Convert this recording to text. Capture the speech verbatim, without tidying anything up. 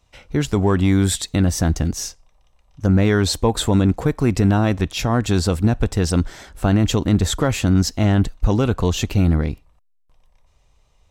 Here's the word used in a sentence. The mayor's spokeswoman quickly denied the charges of nepotism, financial indiscretions, and political chicanery.